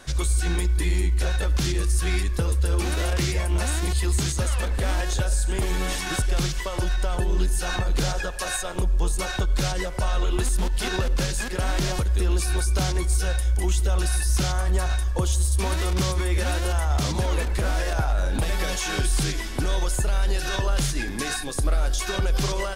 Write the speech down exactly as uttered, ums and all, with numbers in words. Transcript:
Косыми ты, когда привет світал, те ударі насміхився заспокаять жасмін. Блискавик палута улиця награда, пацану познато края. Palili smo kile bez granja, vrtili smo stanice, puštali su sranja. Ošli smo do Novih grada, moga kraja. Neka čuju svi, novo sranje dolazi, mi smo smrad što ne prolazi.